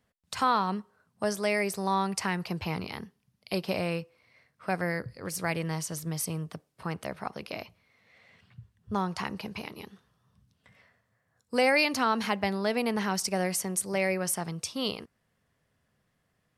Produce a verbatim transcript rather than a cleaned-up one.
Tom was Larry's longtime companion, a k a whoever was writing this is missing the point they're probably gay. Longtime companion. Larry and Tom had been living in the house together since Larry was seventeen.